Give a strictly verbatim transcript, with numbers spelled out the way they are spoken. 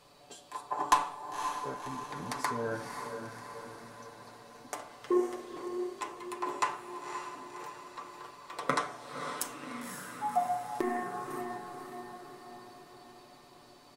Back into the mix here.